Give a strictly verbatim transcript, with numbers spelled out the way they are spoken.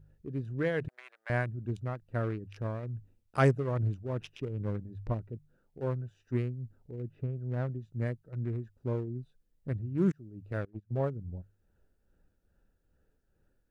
It is rare to meet a man who does not carry a charm, either on his watch chain or in his pocket, or on a string, or a chain around his neck under his clothes, and he usually carries more than one.